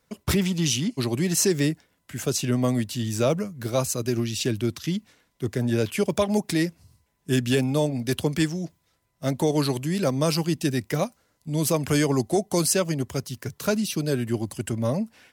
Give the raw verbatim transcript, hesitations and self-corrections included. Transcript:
privilégie aujourd'hui les C V, plus facilement utilisables grâce à des logiciels de tri de candidatures par mots-clés. Eh bien non, détrompez-vous. Encore aujourd'hui, la majorité des cas, nos employeurs locaux conservent une pratique traditionnelle du recrutement